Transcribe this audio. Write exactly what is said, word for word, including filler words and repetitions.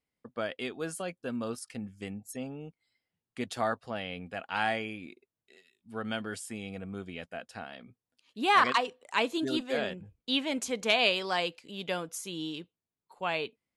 but it was like the most convincing guitar playing that I remember seeing in a movie at that time. Yeah, like, I I think really even good. even today, like, you don't see quite